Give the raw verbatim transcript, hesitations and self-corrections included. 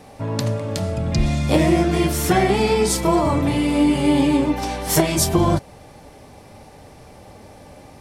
Ele fez por mim, fez por